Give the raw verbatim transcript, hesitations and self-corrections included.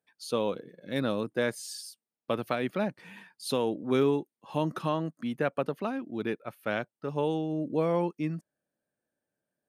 So, you know, that's butterfly effect. So will Hong Kong be that butterfly? Would it affect the whole world in